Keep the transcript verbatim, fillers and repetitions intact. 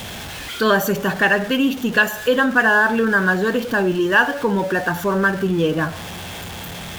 Todas estas características eran para darle una mayor estabilidad como plataforma artillera.